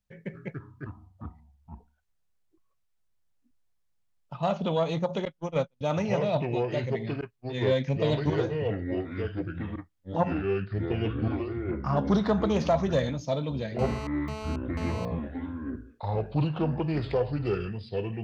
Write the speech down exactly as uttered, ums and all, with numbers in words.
हाँ फिर वहाँ एक हफ्ते का टूर रहता है, जाना ही है ना आपको, क्या करेंगे? एक हफ्ते का टूर है, हाँ पूरी कंपनी स्टाफ ही जाएगा ना, सारे लोग जाएंगे, हाँ पूरी कंपनी स्टाफ ही जाएगा ना, सारे लोग